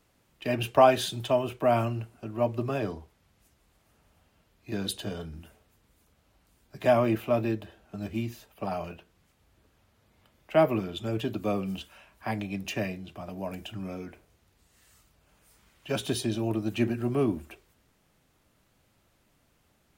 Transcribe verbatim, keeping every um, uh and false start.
James Price and Thomas Brown had robbed the mail. Years turned. The Cowie flooded and the heath flowered. Travellers noted the bones hanging in chains by the Warrington Road. Justices ordered the gibbet removed.